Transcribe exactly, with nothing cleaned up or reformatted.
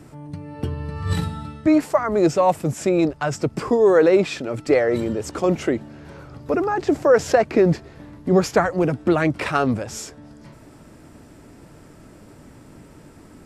Beef farming is often seen as the poor relation of dairying in this country. But imagine for a second you were starting with a blank canvas.